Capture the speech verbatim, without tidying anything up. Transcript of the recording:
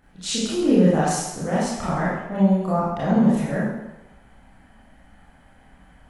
She can be with us the rest part when you've got done with her.